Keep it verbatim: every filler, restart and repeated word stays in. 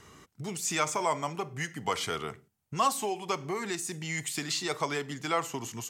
Bu siyasal anlamda büyük bir başarı. Nasıl oldu da böylesi bir yükselişi yakalayabildiler sorusunu